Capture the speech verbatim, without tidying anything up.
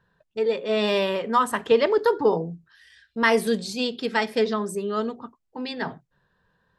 Ele é, nossa, aquele é muito bom. Mas o de que vai feijãozinho eu não co- comi, não.